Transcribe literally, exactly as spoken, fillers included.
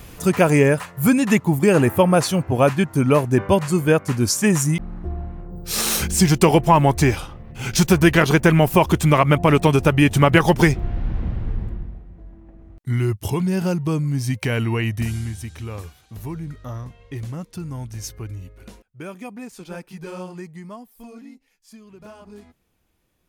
Votre carrière, venez découvrir les formations pour adultes lors des portes ouvertes de Saisie. Si je te reprends à mentir, je te dégagerai tellement fort que tu n'auras même pas le temps de t'habiller, tu m'as bien compris? Le premier album musical Wading Music Love, volume un, est maintenant disponible. Burger blé, soja qui dort, légumes en folie, sur le barbecue.